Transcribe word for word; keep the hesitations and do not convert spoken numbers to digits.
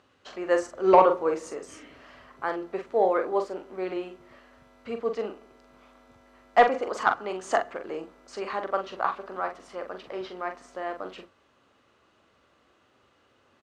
There's a lot of voices, and before it wasn't really, people didn't, everything was happening separately. So you had a bunch of African writers here, a bunch of Asian writers there, a bunch of